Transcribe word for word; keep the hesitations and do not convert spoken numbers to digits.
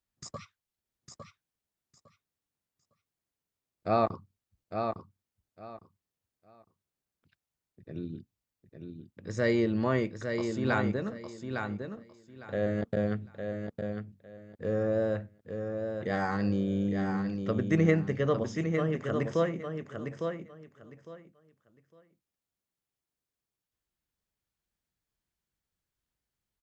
اه اه اه اه ال... ال... زي المايك زي اصيل المايك عندنا زي اصيل المايك عندنا زي اصيل عندنا آه آه آه آه آه يعني طب اديني هنت يعني كده طب بسيط، اديني هنت طيب كده خليك بسيط، طيب طيب خليك طيب. طيب خليك طيب طيب خليك طيب.